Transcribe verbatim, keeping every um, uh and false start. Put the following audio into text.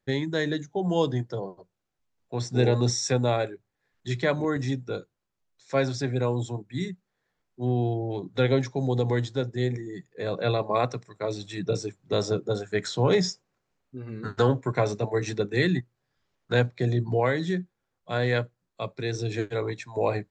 vem da Ilha de Komodo, então, considerando Boa. esse cenário de que a mordida faz você virar um zumbi. O dragão de Komodo, a mordida dele, ela, ela mata por causa de, das, das, das infecções, Uhum. não por causa da mordida dele, né? Porque ele morde, aí a, a presa geralmente morre